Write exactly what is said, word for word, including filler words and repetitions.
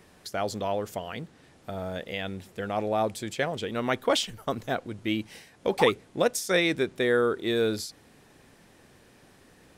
six thousand dollar fine, uh, and they're not allowed to challenge it. You know, my question on that would be, okay, let's say that there is